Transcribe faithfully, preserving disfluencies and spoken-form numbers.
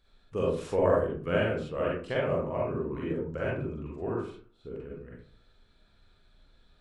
thus far advanced, I cannot honorably abandon the divorce, said Henry.